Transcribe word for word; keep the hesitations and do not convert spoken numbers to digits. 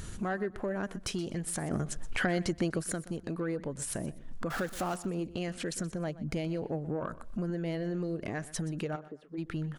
Margaret poured out the tea in silence, trying to think of something agreeable to say, but her thoughts made answer something like Daniel O'Rourke when the man in the moon asked him to get off his reaping